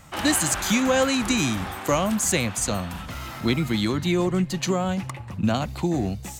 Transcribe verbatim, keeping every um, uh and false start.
This is Q L E D from Samsung. Waiting for your deodorant to dry? Not cool.